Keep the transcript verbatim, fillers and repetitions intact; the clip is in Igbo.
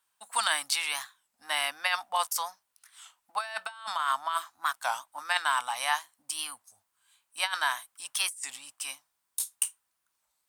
ukwu Naịjirịa na-eme mkpọtụ bụ ebe a ma ama maka omenala ya dị egwu ya na ike siri ike.